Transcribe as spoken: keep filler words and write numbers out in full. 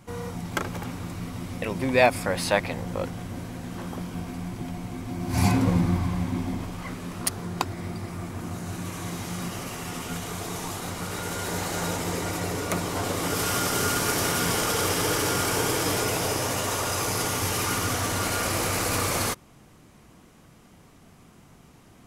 It'll do that for a second, but...